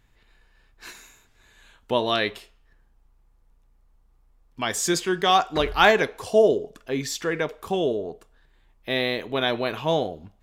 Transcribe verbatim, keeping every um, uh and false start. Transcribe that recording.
But, like, my sister got, like, I had a cold, a straight up cold, and when I went home.